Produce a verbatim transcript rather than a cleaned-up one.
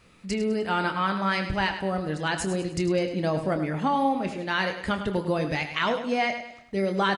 do it on an online platform. There's lots of ways to do it, you know, from your home. If you're not comfortable going back out yet, there are lots